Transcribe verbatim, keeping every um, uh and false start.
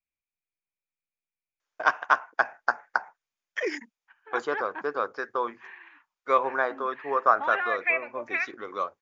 Thôi chết rồi, chết rồi, chết tôi cơ hôm nay tôi thua toàn thật Thôi rồi, rồi, tôi em không không thể không chịu được rồi.